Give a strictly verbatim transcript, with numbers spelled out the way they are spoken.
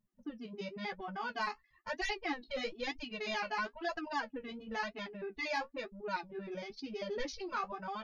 သူချင်းနေနဲ့ပေါ့နော်ဒါအတိုက်အခံဖြစ်ရက်တီကလေးကဒါကုလသမဂ္ဂထွေထွေညီလာခံတွေကိုတက်ရောက်ခဲ့မှုတာမျိုးတွေလည်းရှိတယ်လက်ရှိမှာပေါ့နော်